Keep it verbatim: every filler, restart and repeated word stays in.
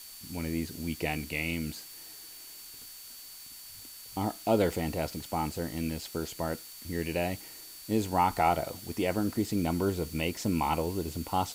one of these weekend games. Our other fantastic sponsor in this first part here today is Rock Auto. With the ever-increasing numbers of makes and models, it is impossible